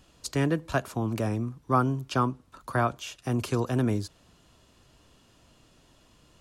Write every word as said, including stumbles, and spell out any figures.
Standard platform game, run, jump, crouch, and kill enemies.